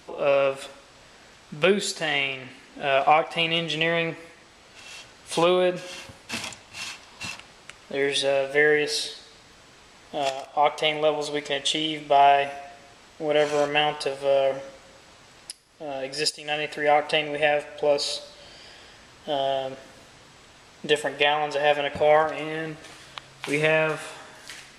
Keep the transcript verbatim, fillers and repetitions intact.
of Boostane uh, Octane Engineering fluid. There's uh, various uh, octane levels we can achieve by whatever amount of uh, uh, existing ninety-three octane we have, plus uh, different gallons I have in a car. And we have